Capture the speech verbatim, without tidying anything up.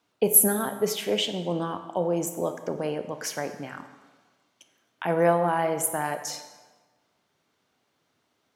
it's not, this tradition will not always look the way it looks right now. I realize that